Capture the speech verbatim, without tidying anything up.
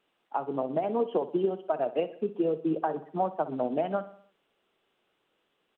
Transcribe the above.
αγνωμένους, ο οποίος παραδέχθηκε ότι αριθμός αγνωμένων